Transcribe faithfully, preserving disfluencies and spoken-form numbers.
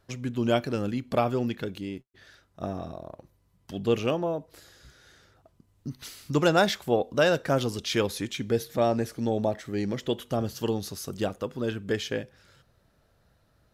би до някъде, нали, правилника ги а, поддържа, ама... Добре, знаеш какво? Дай да кажа за Челси, че без това днес много мачове има, защото там е свързано с съдята, понеже беше